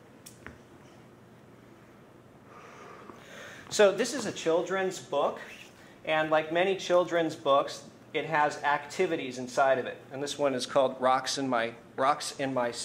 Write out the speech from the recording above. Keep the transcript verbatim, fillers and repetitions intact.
So this is a children's book, and like many children's books, it has activities inside of it. And this one is called Rocks in My, Rocks in My